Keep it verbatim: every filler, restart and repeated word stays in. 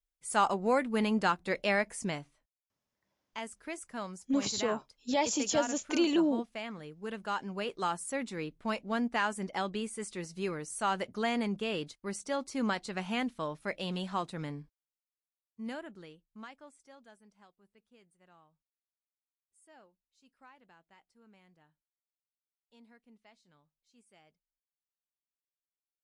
saw award-winning Doctor Eric Smith. As Chris Combs pointed out, if they got approved, the whole family would have gotten weight loss surgery. one thousand L B Sisters viewers saw that Glenn and Gage were still too much of a handful for Amy Halterman. Notably, Michael still doesn't help with the kids at all. So, she cried about that to Amanda. In her confessional, she said,